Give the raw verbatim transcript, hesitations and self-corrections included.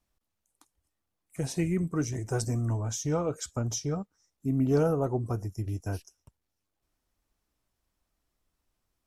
Que siguin projectes d'innovació, expansió i millora de la competitivitat.